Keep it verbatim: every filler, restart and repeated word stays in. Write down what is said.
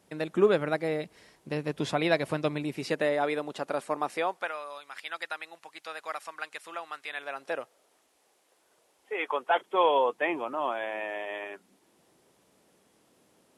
del club. Es verdad que desde tu salida, que fue en dos mil diecisiete, ha habido mucha transformación, pero imagino que también un poquito de corazón blanquiazul aún mantiene el delantero. Sí, contacto tengo, ¿no? Eh,